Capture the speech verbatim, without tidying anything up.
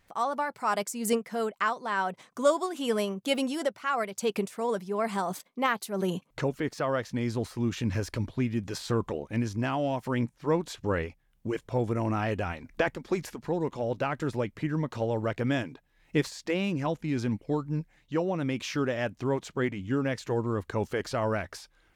all of our products using code OUTLOUD. Global Healing, giving you the power to take control of your health naturally. Cofix R X Nasal Solution has completed the circle and is now offering throat spray with povidone iodine. That completes the protocol doctors like Peter McCullough recommend. If staying healthy is important, you'll want to make sure to add throat spray to your next order of Cofix R X.